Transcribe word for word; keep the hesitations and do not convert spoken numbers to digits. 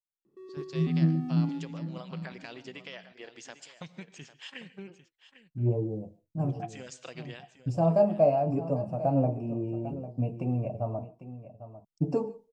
Saya saya ini kayak, eee, mencoba mengulang berkali-kali, jadi kayak biar bisa Iya iya. Nah, Gitu sih Mas, tragedi ya. misalkan kayak gitu, misalkan lagi meeting ya sama itu